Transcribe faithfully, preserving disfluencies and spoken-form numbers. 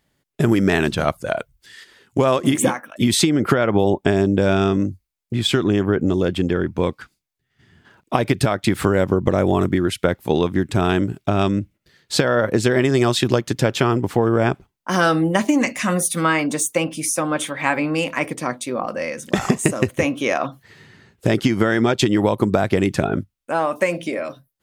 and we manage off that. Well, exactly. you, you seem incredible, and um, you certainly have written a legendary book. I could talk to you forever, but I want to be respectful of your time. Um, Sarah, is there anything else you'd like to touch on before we wrap? Um, nothing that comes to mind. Just thank you so much for having me. I could talk to you all day as well. So thank you. Thank you very much. And you're welcome back anytime. Oh, thank you.